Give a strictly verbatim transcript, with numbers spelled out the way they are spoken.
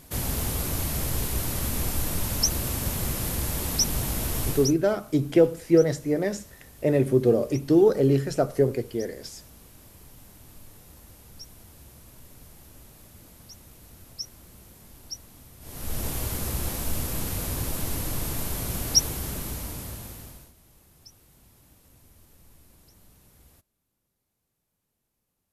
tu vida y qué opciones tienes en el futuro. Y tú eliges la opción que quieres.